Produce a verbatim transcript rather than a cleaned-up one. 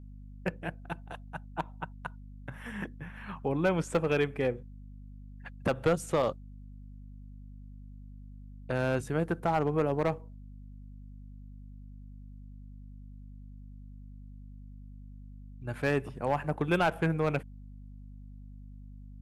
والله مصطفى غريب جامد. طب بس آه سمعت بتاع على باب العمارة؟ نفادي، او احنا كلنا عارفين ان هو نفادي.